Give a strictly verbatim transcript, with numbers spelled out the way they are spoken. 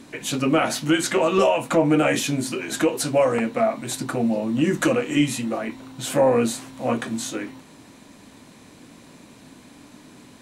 It's the maths, but it's got a lot of combinations that it's got to worry about, Mister Cornwell. You've got it easy, mate, as far as I can see.